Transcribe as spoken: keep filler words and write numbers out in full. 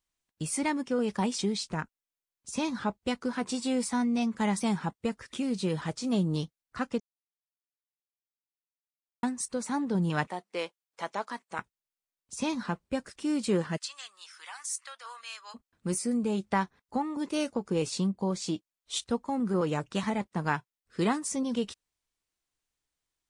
イスラム教へ改宗した。せんはっぴゃくはちじゅうさんねんからせんはっぴゃくきゅうじゅうはちねんにかけてフランスとさんどにわたって戦った。せんはっぴゃくきゅうじゅうはちねんにフランスと同盟を結んでいたコング帝国へ侵攻し、首都コングを焼き払ったが、フランスに撃